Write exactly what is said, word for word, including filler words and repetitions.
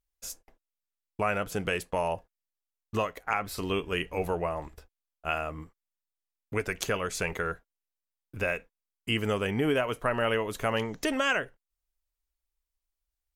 lineups in baseball look absolutely overwhelmed um, with a killer sinker that, even though they knew that was primarily what was coming, didn't matter.